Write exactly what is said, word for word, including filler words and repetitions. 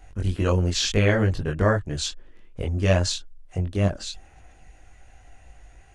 but he could only stare into the darkness and guess and guess.